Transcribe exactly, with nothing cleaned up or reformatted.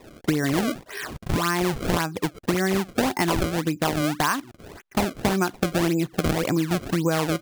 experience. I have experienced it, and I will be going back. Thanks so much for joining us today, and we wish you well with